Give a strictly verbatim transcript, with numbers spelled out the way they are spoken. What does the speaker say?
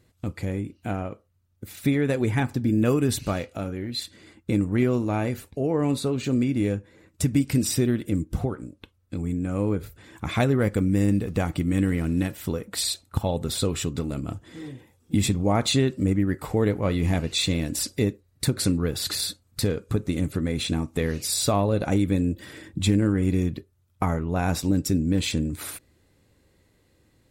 Okay. Uh, fear that we have to be noticed by others in real life or on social media to be considered important. And we know if I highly recommend a documentary on Netflix called The Social Dilemma. Mm. You should watch it, maybe record it while you have a chance. It took some risks to put the information out there. It's solid. I even generated our last Lenten mission